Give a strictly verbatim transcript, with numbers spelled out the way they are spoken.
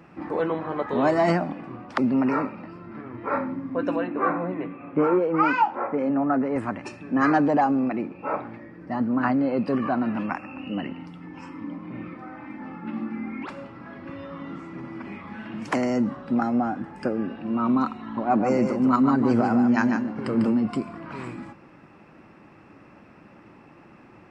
Kung anong mahal na to? Wala yun. Ito maliit. Kung ito maliit, ito mo hindi. Kaya imi, kaya inong nada ifade. Nanadara ang maliit. Kaya mahanya ito rin tanong na maliit. Eh, mama, to, mama, kung apa itu, mama di bawah yang itu domestik.